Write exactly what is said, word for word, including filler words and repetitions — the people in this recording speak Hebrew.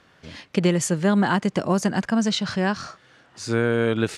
כדי לסבר מעט את האוזן, עד כמה זה שכיח? זה